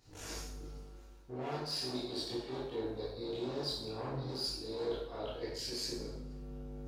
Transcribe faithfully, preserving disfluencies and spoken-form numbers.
Once he is defeated, the areas beyond his lair are accessible.